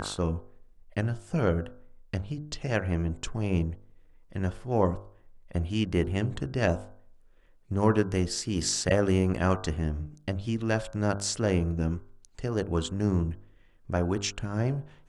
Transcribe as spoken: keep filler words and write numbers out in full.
so, and a third, and he tare him in twain, and a fourth, and he did him to death. Nor did they cease sallying out to him, and he left not slaying them, till it was noon, by which time